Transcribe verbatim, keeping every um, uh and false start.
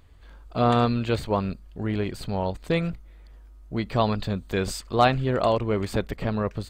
Um, just one really small thing. We commented this line here out where we set the camera pos